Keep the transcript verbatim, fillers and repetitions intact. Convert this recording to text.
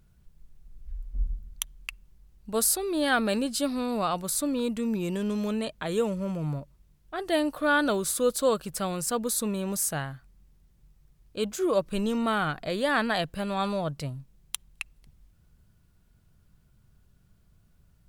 Bosome a m'ani gye ho wɔ abosome dumienu no mu ne ayɛnhu mmɔmmɔ. Adɛn koraa na osuo tɔ okita wo nsa bosome mu saa? Eduru ɔpanim a ɛyɛ a na ɛpɛ no ano ɔden.